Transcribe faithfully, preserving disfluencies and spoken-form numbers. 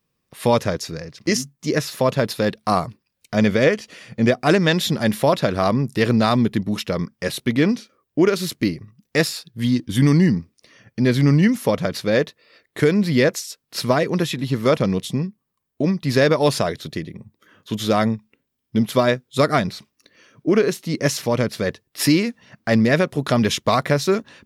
Vorteilswelt. Mhm. Ist die S-Vorteilswelt A eine Welt, in der alle Menschen einen Vorteil haben, deren Name mit dem Buchstaben S beginnt? Oder ist es B, S wie Synonym? In der Synonym-Vorteilswelt können Sie jetzt zwei unterschiedliche Wörter nutzen, um dieselbe Aussage zu tätigen. Sozusagen, nimm zwei, sag eins. Oder ist die S-Vorteilswelt C ein Mehrwertprogramm der Sparkasse,